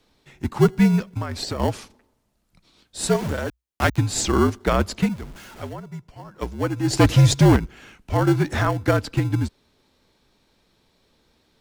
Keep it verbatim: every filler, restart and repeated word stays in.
equipping myself so that I can serve God's kingdom. I want to be part of what it is that he's doing, part of it, how God's kingdom is